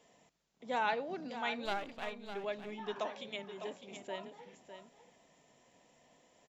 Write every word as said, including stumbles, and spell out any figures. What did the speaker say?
Yeah, I wouldn't mind lah if I'm the one doing the talking and they just listen.